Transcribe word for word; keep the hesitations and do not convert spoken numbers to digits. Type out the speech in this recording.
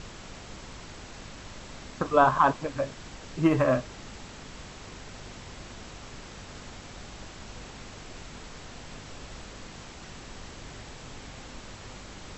Sebelahan. Iya.